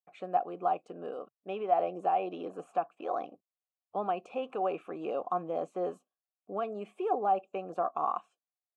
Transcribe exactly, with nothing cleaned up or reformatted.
direction that we'd like to move. Maybe that anxiety is a stuck feeling. Well, my takeaway for you on this is when you feel like things are off,